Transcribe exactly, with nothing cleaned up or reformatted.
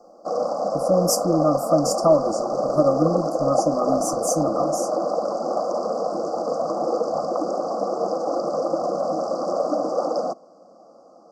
The film screened on French television and had a limited commercial release in cinemas.